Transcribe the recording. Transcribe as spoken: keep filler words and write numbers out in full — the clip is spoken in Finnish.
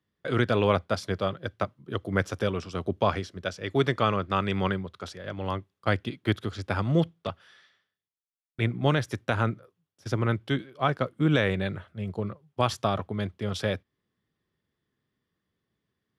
Yritän luoda tässä nyt, että joku metsäteollisuus on joku pahis, mitä se ei kuitenkaan ole, että nämä on niin monimutkaisia ja mulla on kaikki kytköksiä tähän, mutta niin monesti tähän se semmoinen ty- aika yleinen niin kuin vasta-argumentti on se, että